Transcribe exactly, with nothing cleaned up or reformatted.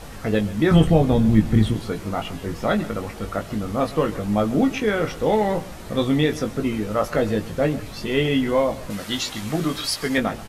Хотя, безусловно, он будет присутствовать в нашем повествовании, потому что картина настолько могучая, что, разумеется, при рассказе о «Титанике» все ее автоматически будут вспоминать.